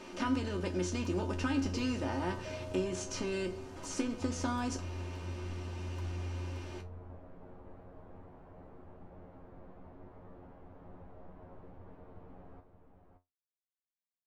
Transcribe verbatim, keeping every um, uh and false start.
Can be a little bit misleading. What we're trying to do there is to synthesize